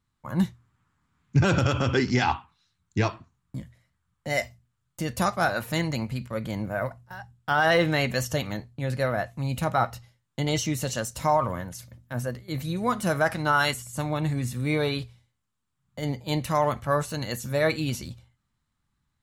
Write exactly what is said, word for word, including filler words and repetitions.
One. yeah. Yep. Yeah. Uh, to talk about offending people again, though, I, I made this statement years ago that when you talk about an issue such as tolerance, I said, if you want to recognize someone who's really an intolerant person, it's very easy.